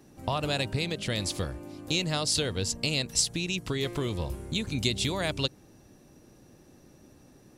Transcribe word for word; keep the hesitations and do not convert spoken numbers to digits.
automatic payment transfer, in-house service, and speedy pre-approval. You can get your application